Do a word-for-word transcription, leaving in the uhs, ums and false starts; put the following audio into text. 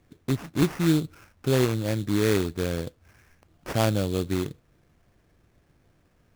if if you play in N B A, the China will be